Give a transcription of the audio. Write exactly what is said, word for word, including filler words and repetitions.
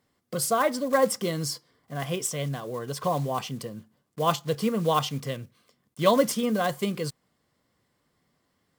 besides the Redskins, and I hate saying that word, let's call them Washington. Was- the team in Washington, the only team that I think is